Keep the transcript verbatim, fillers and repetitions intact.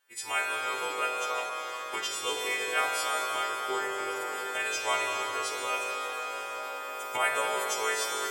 It's my Lenovo laptop, which is located outside of my recording booth and is running Windows eleven. My doll of choice for